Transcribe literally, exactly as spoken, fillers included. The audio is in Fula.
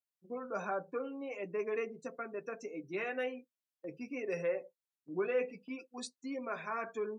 fulɗo haa tolni e degereji capanɗe tati e jeenayi e kikiiɗe hee, nguleeki kii ustiima haa tolni